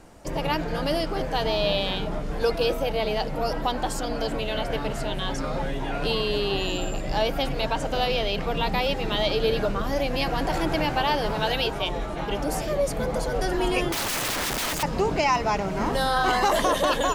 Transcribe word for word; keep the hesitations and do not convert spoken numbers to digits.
Instagram no me doy cuenta de lo que es en realidad, cuántas son dos millones de personas. Y a veces me pasa todavía de ir por la calle y, mi madre, y le digo, madre mía, ¿cuánta gente me ha parado? Y mi madre me dice, ¿pero tú sabes cuántos son dos millones? Tú que Álvaro, ¿no? No.